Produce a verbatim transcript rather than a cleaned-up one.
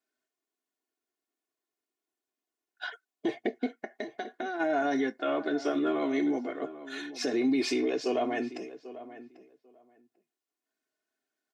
Yo estaba pensando lo mismo, pero ser invisible solamente.